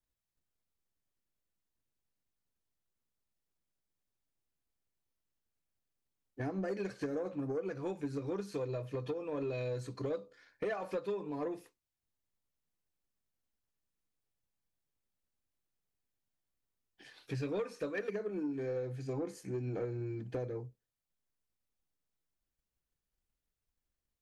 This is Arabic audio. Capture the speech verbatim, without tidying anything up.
يا عم ايه الاختيارات؟ ما بقول لك اهو، فيثاغورس ولا افلاطون ولا سقراط؟ هي افلاطون معروف. فيثاغورس؟ طب ايه اللي جاب ال- فيثاغورس لل- البتاع ده؟